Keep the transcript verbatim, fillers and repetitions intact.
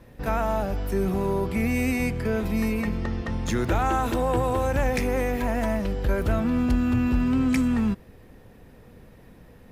मुलाकात होगी कभी, जुदा हो रहे हैं कदम।